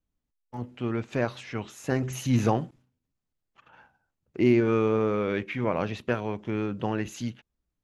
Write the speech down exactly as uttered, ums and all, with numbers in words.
compte le faire sur cinq six ans. Et, euh, et puis voilà, j'espère que dans les six